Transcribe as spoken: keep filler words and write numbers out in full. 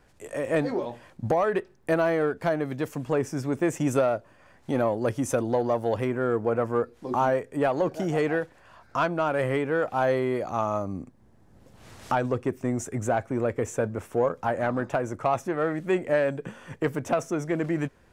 And we will. Bard and I are kind of at different places with this. He's a, you know, like he said, low-level hater or whatever. Low I yeah, low-key hater. I'm not a hater. I um, I look at things exactly like I said before. I amortize the cost of everything, and if a Tesla is going to be the